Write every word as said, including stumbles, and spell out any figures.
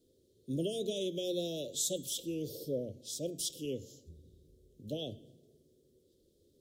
Mnoga imena srpskih, srpskih, da,